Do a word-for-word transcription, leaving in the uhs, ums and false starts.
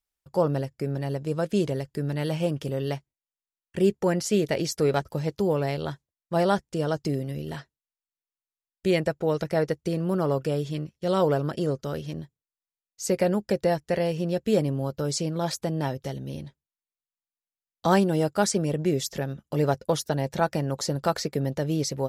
kolmekymmentä viisikymmentä henkilölle, riippuen siitä istuivatko he tuoleilla vai lattialla tyynyillä. Pientä puolta käytettiin monologeihin ja laulelmailtoihin, sekä nukketeattereihin ja pienimuotoisiin lasten näytelmiin. Aino ja Casimir Byström olivat ostaneet rakennuksen kaksikymmentäviisi vuotta